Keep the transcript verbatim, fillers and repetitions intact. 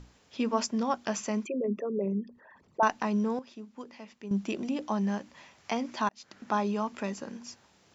He was not a sentimental man, but I know he would have been deeply honoured and touched by your presence.